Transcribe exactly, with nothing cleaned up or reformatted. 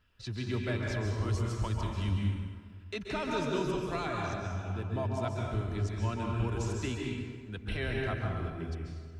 The video back from a person's point of view. It comes as no surprise that Mark Zuckerberg has gone and bought a stake in the parent company of the business.